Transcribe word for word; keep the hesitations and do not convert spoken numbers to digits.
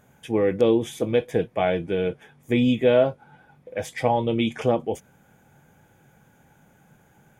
were those submitted by the Vega Astronomy Club of